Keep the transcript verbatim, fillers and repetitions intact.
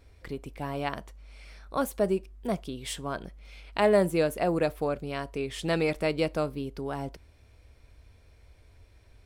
kritikáját. Az pedig neki is van. Ellenzi az é u reformját, és nem ért egyet a vétó által